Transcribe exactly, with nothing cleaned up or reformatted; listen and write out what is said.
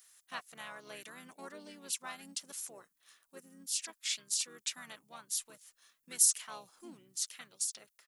Half an hour later, an orderly was riding to the fort, with instructions to return at once with Miss Calhoun's candlestick.